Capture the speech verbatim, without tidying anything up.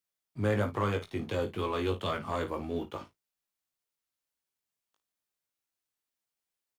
Meidän projektin täytyy olla jotain aivan muuta.